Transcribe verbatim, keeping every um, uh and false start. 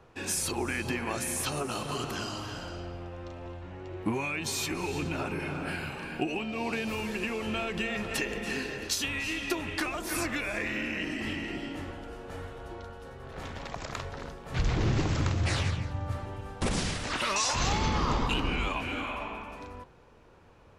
それではさらばだ。矮小なる己の身を嘆いて塵と化すがいい。